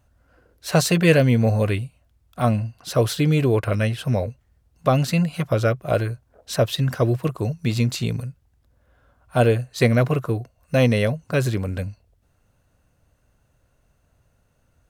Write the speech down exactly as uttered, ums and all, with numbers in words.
सासे बेरामि महरै, आं सावस्रि मिरुआव थानाय समाव बांसिन हेफाजाब आरो साबसिन खाबुफोरखौ मिजिं थियोमोन, आरो जेंनाफोरखौ नायनायाव गाज्रि मोनदों।